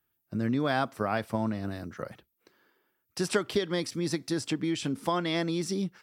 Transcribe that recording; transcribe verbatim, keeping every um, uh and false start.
and their new app for iPhone and Android. DistroKid makes music distribution fun and easy.